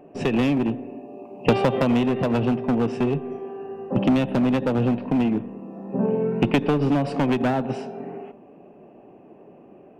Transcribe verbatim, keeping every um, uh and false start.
Você lembre que a sua família estava junto com você e que minha família estava junto comigo. E que todos os nossos convidados